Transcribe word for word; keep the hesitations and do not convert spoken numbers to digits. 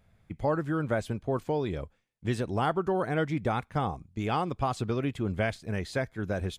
be part of your investment portfolio. Visit Labrador Energy dot com. Beyond the possibility to invest in a sector that has